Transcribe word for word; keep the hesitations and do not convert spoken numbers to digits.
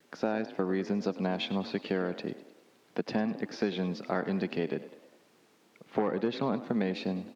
excised for reasons of national security. The ten excisions are indicated. For additional information,